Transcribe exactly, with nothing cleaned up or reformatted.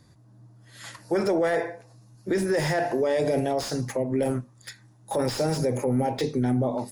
With the, wag- with the head wagger Nelson problem concerns the chromatic number of